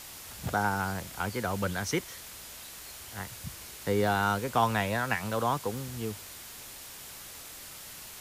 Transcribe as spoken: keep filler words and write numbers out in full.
và ở chế độ bình axit. Đây. Thì uh, cái con này nó nặng đâu đó cũng nhiêu